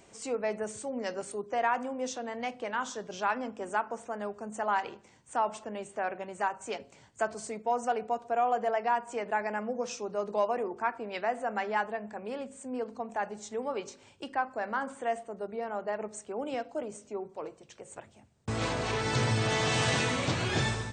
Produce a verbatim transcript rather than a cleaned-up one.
Policiju već da sumnja da su u te radnje umješane neke naše državljanke zaposlene u kancelariji, saopšteno iz te organizacije. Zato su i pozvali potparola delegacije Dragana Mugošu da odgovori u kakvim je vezama Jadranka Milić s Milkom Tadić-Ljumović i kako je man sredstva dobijena od Evropske unije koristio u političke svrhe.